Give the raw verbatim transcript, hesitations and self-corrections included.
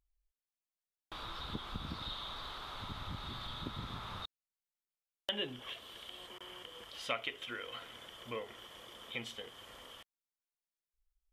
And suck it through. Boom. Instant.